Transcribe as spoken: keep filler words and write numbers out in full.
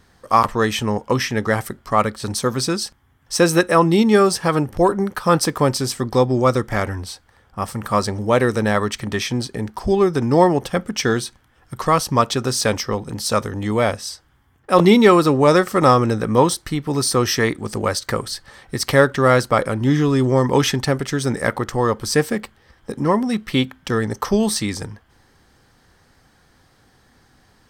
Operational Oceanographic Products and Services, says that El Niños have important consequences for global weather patterns, often causing wetter than average conditions and cooler than normal temperatures across much of the central and southern U S El Niño is a weather phenomenon that most people associate with the West Coast. It's characterized by unusually warm ocean temperatures in the equatorial Pacific that normally peak during the cool season.